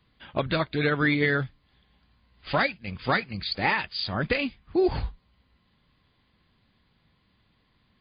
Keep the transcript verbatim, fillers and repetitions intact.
abducted every year. Frightening, frightening stats, aren't they? Whew.